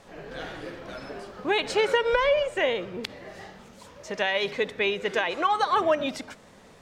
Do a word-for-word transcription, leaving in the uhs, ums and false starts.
which is amazing. Today could be the day. Not that I want you to